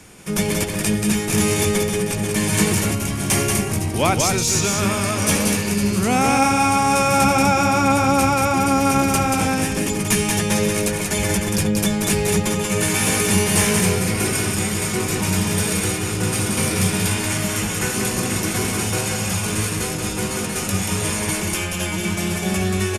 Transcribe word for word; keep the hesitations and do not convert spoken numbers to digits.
Watch the sun rise.